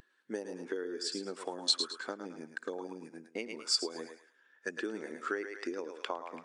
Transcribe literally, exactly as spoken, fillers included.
Men in various uniforms were coming and going in an aimless way, and doing a great deal of talking.